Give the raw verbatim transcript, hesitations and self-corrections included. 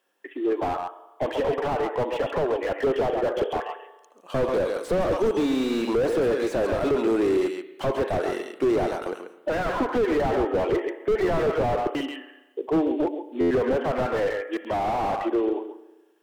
ဒီလိုမှာကော်မရှင်ဥက္ကဋ္ဌတွေကော်မရှင်အဖွဲ့ဝင်တွေကပြောကြားပြီးတော့ဖြစ်ပါတယ်ဟုတ်ကဲ့ဆိုတော့အခုဒီမဲဆွယ်တဲ့ကိစ္စမှာအဲ့လိုမျိုးတွေဖောက်ပြတာတွေတွေ့ရလာတယ်အဲအခုတွေ့ရလို့ပေါ့လေတွေ့ရလို့ဆိုတာဒီအခုဒီလိုမဲဆန္ဒနဲ့ဒီမှာဒီလို